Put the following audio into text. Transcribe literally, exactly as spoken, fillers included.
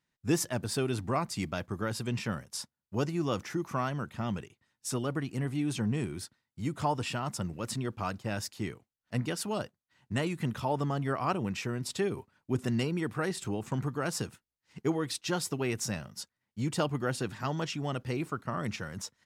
This episode is brought to you by Progressive Insurance. Whether you love true crime or comedy, celebrity interviews or news, you call the shots on what's in your podcast queue. And guess what? Now you can call them on your auto insurance too, with the Name Your Price tool from Progressive. It works just the way it sounds. You tell Progressive how much you want to pay for car insurance,